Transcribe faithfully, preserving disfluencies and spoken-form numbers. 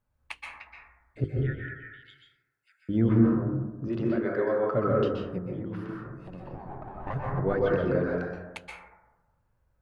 Emmyufu ziri mabega wa kkaloti emmyufu ogwa kiragala.